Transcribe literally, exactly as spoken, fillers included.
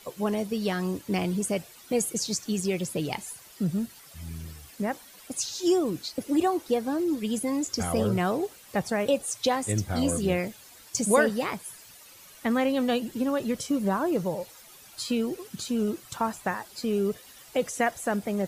one of the young men, he said, Miss, it's just easier to say yes. Mm-hmm. Yep. It's huge. If we don't give them reasons to Power. say no, that's right. It's just easier to Worth. say yes. And letting them know, you know what, you're too valuable to to toss that, to accept something that